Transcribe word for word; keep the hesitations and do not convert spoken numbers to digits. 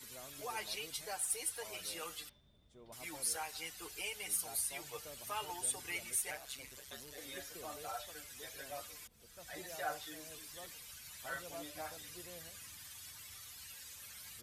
O agente da sexta Região de e o sargento Emerson Silva falou sobre a iniciativa. A experiência fantástica de ter pegado a iniciativa para comunicar.